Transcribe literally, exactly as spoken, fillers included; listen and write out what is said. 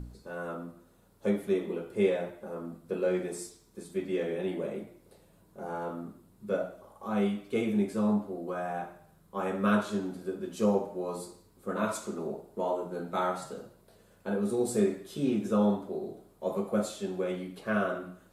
Um, hopefully it will appear um, below this, this video anyway. Um, but I gave an example where I imagined that the job was for an astronaut rather than barrister. And it was also a key example of a question where you can